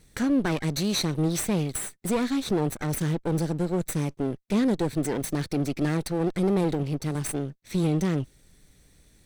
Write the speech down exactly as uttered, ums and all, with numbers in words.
Kommen bei Agi Charmy Sales. Sie erreichen uns außerhalb unserer Bürozeiten. Gerne dürfen Sie uns nach dem Signalton eine Meldung hinterlassen. Vielen Dank.